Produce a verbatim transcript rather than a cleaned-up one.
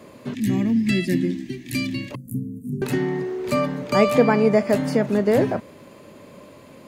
নরম হয়ে যাবে। আরেকটা বানিয়ে দেখাচ্ছি আপনাদের।